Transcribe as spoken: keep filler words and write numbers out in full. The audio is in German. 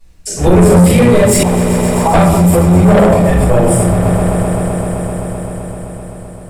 Es wurde von vielen Jahrzehnten von New York entworfen.